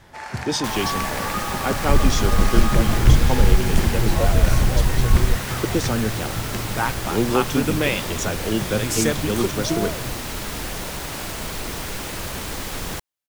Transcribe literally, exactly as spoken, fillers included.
This is Jason. I proudly served for thirty-three years, culminating in the devastating. Put this on your calendar. Back by World War Two demand inside Old Bethpage Village Restoration.